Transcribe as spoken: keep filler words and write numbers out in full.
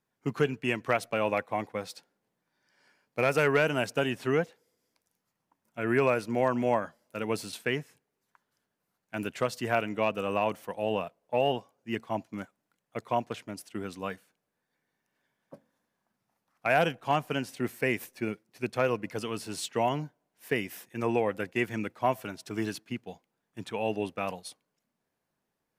who couldn't be impressed by all that conquest. But as I read and I studied through it, I realized more and more that it was his faith and the trust he had in God that allowed for all, uh, all the accomplishments through his life. I added confidence through faith to, to the title because it was his strong faith in the Lord that gave him the confidence to lead his people into all those battles.